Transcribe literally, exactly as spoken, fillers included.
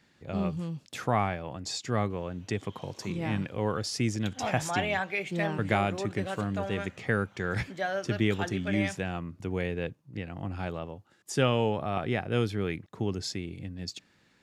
of mm-hmm. trial and struggle and difficulty, yeah. and or a season of testing yeah. for God to confirm that they have the character to be able to use them the way that, you know, on a high level. So uh, yeah, that was really cool to see in his